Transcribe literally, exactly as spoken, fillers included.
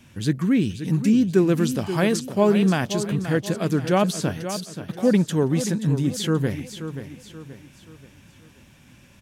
agree Indeed delivers the highest quality matches compared to other job sites, according to a recent Indeed survey.